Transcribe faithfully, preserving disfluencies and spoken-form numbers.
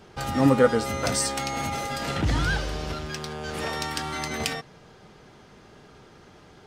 Normal get up is the best.